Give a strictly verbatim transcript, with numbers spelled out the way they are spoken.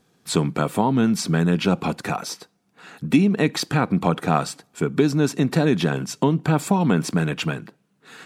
zum Performance Manager Podcast, dem Expertenpodcast für Business Intelligence und Performance Management.